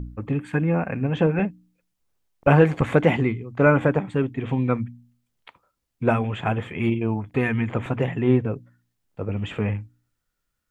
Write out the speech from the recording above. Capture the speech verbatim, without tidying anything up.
قلت لك ثانيه ان انا شغال. راح قالت لي طب فاتح ليه؟ قلت لها انا فاتح وسايب التليفون جنبي. لا ومش عارف ايه وبتعمل، طب فاتح ليه؟ طب طب انا مش فاهم.